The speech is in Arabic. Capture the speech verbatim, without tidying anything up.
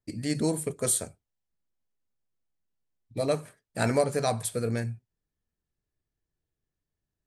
ليه دور في القصة. بالك يعني مرة تلعب بسبايدر مان.